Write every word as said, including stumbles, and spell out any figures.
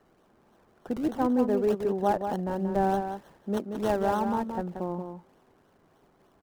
Could you tell me the way to Wat Ananda Mitra Rama Temple?